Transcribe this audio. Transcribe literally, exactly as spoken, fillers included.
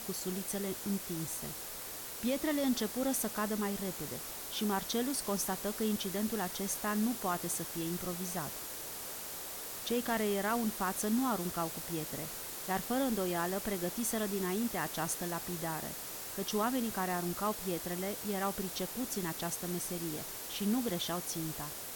cu sulițele întinse. Pietrele începură să cadă mai repede și Marcellus constată că incidentul acesta nu poate să fie improvizat. Cei care erau în față nu aruncau cu pietre, dar fără îndoială pregătiseră dinainte această lapidare, căci oamenii care aruncau pietrele erau pricepuți în această meserie și nu greșeau ținta.